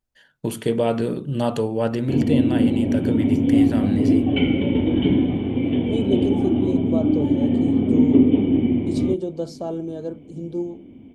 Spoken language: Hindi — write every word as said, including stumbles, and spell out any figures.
उसके बाद ना तो वादे मिलते हैं, ना ही नेता कभी दिखते हैं सामने से। नहीं, लेकिन फिर भी एक बात तो है कि जो पिछले जो दस साल में अगर हिंदू